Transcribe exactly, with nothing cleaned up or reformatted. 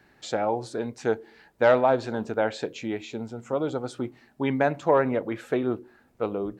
ourselves into their lives and into their situations. And for others of us, we, we mentor and yet we feel the load.